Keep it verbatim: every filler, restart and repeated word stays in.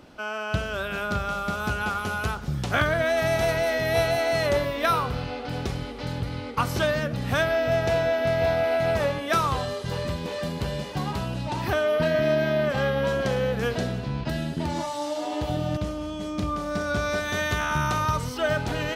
Hey, y'all. I said, hey, y'all. Hey. Oh, I said, hey.